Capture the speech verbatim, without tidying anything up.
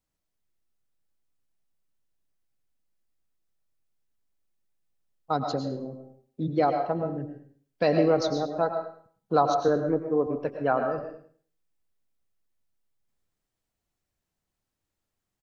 हाँ चलो, याद था मैंने, पहली बार सुना था क्लास ट्वेल्व में, तो अभी तक याद है।